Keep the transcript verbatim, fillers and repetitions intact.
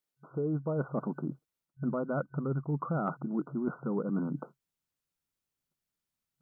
save by a subtlety, and by that political craft in which he was so eminent.